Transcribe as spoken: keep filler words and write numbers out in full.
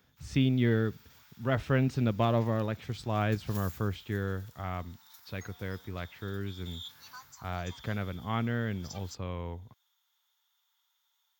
seen your reference in the bottom of our lecture slides from our first year um, psychotherapy lectures, and uh, it's kind of an honor and also